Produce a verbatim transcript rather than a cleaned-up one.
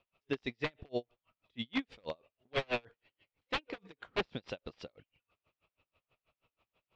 this example to you, Philip, where think of the Christmas episode.